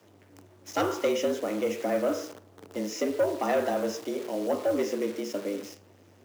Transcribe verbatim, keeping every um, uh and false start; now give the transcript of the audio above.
Some stations will engage drivers in simple biodiversity or water visibility surveys.